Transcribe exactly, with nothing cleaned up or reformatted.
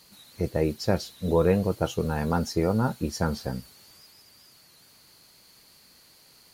Eta itsas gorengotasuna eman ziona izan zen.